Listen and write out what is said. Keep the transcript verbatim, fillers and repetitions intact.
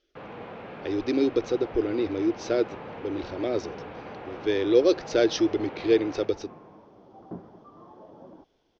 היהודים היו בצד הפולני, הם היו צד במלחמה הזאת, ולא רק צד שהוא במקרה נמצא בצד